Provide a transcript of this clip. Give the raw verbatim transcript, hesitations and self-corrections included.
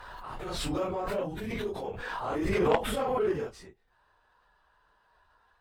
আপনার সুগার মাত্রা অতিরিক্ত কম, আর এদিকে রক্তচাপও বেড়ে যাচ্ছে।